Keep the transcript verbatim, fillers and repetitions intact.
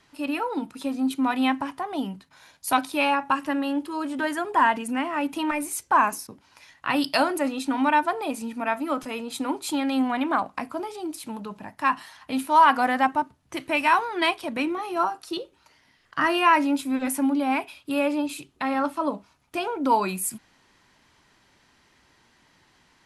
Queria um, porque a gente mora em apartamento. Só que é apartamento de dois andares, né? Aí tem mais espaço. Aí antes a gente não morava nesse, a gente morava em outro, aí a gente não tinha nenhum animal. Aí quando a gente mudou pra cá, a gente falou, ah, agora dá pra te- pegar um, né, que é bem maior aqui. Aí a gente viu essa mulher e aí a gente, aí ela falou, tem dois.